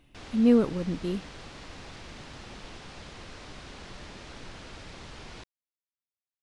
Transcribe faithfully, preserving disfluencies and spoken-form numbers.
I knew it wouldn't be.